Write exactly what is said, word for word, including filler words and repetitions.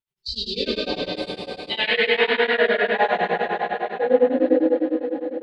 Beautiful. And I remember uh,